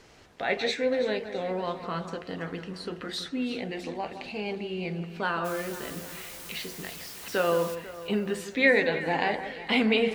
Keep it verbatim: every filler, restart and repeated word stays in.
But I just really like the overall concept, and everything's super sweet, and there's a lot of candy and flowers, and it's just nice. So in the spirit of that, I made